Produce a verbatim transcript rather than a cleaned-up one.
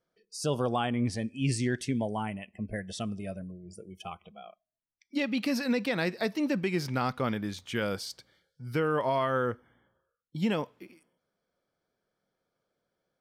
silver linings and easier to malign it compared to some of the other movies that we've talked about. Yeah, because, and again, I, I think the biggest knock on it is just there are, you know,